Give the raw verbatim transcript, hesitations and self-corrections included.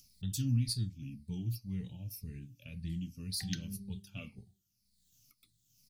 Until recently, both were offered at the University of Otago.